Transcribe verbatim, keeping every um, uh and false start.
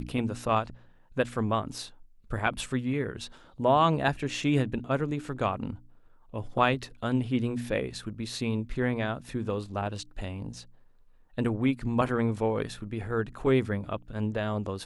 came the thought that for months, perhaps for years, long after she had been utterly forgotten, a white, unheeding face would be seen peering out through those latticed panes, and a weak, muttering voice would be heard quavering up and down those